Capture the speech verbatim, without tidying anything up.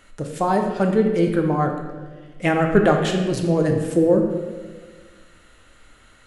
the five hundred acre mark, and our production was more than four